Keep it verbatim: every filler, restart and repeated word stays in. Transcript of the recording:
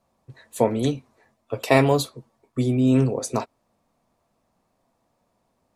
For me, a camel's whinnying was nothing.